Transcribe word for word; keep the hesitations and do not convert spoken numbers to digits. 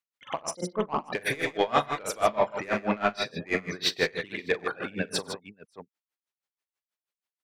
Der Februar, das war aber auch der Monat, in dem sich der Krieg in der Ukraine zum